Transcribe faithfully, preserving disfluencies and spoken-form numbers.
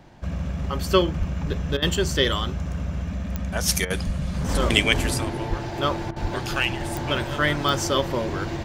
I'm still... The, the engine stayed on. That's good. So, can you winch yourself over? Nope. Or crane yourself? I'm gonna crane myself over.